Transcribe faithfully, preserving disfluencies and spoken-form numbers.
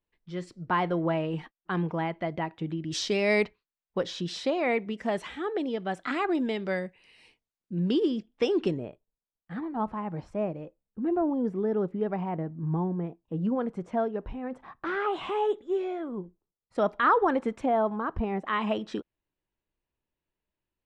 Just by the way, I'm glad that Doctor Dede shared what she shared, because how many of us, I remember me thinking it. I don't know if I ever said it. Remember when we was little, if you ever had a moment and you wanted to tell your parents, I hate you. So if I wanted to tell my parents, I hate you,